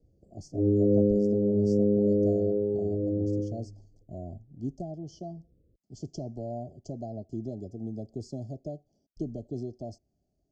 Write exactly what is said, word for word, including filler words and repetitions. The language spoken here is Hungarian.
Aztán ugye a tapasztalóvesznek volt a, a, a most is az, a gitárosa, és a Csaba, Csabának így rengeteg mindent köszönhetek. Többek között azt